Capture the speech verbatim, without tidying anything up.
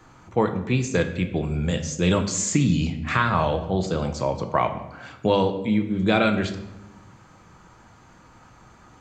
Important piece that people miss. They don't see how wholesaling solves a problem. Well, you, you've got to understand